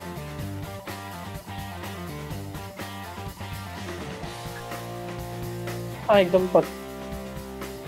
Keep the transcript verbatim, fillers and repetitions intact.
हाँ एकदम पर